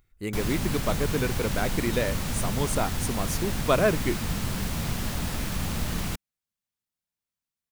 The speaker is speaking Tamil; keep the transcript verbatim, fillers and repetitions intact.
எங்க வீட்டுக்கு பக்கத்துல இருக்கிற பேக்கரியில சமோசா சும்மா சூப்பரா இருக்கு.